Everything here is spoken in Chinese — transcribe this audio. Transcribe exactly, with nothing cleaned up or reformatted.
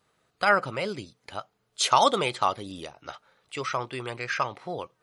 但是可没理他，瞧都没瞧他一眼呢，就上对面这上铺了。